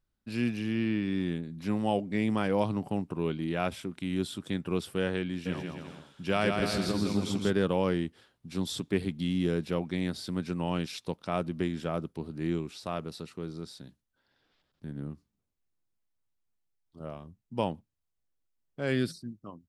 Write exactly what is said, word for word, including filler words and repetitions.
de, de, de um alguém maior no controle. E acho que isso quem trouxe foi a religião. De, ai, precisamos de um super-herói, de um super-guia, de alguém acima de nós, tocado e beijado por Deus, sabe? Essas coisas assim. Entendeu? É. Bom, é isso então.